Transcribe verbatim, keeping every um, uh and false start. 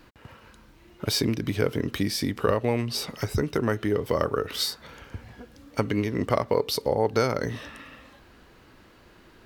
I seem to be having P C problems. I think there might be a virus. I've been getting pop-ups all day.